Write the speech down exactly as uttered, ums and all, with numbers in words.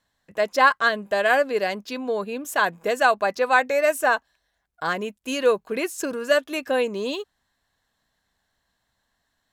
भारताच्या अंतराळवीरांची मोहीम साध्य जावपाचे वाटेर आसा आनी ती रोखडीच सुरू जातली खंय न्ही?